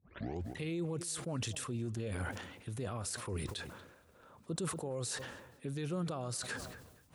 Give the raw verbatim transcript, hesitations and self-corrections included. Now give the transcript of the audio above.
Pay what's wanted for you there if they ask for it. But of course, if they don't ask,